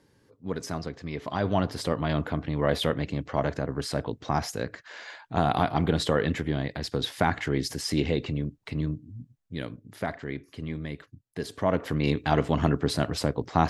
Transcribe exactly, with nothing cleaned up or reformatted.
what it sounds like to me. If I wanted to start my own company where I start making a product out of recycled plastic, uh, I, I'm going to start interviewing, I, I suppose, factories to see, hey, can you, can you, you know, factory, can you make this product for me out of one hundred percent recycled plastic?